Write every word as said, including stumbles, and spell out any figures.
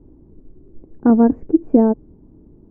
Аварский театр.